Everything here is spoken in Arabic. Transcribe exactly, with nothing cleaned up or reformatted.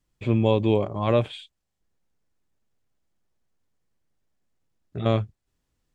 في الموضوع معرفش. اه.